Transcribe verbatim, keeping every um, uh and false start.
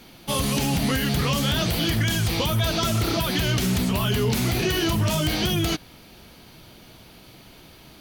Ми пронесли крізь багато років свою мрію про